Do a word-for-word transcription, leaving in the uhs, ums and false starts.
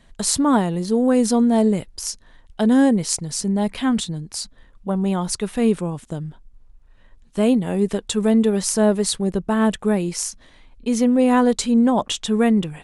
A smile is always on their lips, an earnestness in their countenance when we ask a favour of them. They know that to render a service with a bad grace is in reality not to render it.